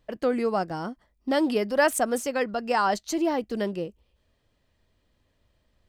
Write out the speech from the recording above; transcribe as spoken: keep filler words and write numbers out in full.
Car ತೊಳ್ಯುವಾಗ ನಂಗ್ ಎದುರಾದ್ ಸಮಸ್ಯೆಗಳ್ ಬಗ್ಗೆ ಆಶ್ಚರ್ಯ ಆಯ್ತು ನಂಗೆ.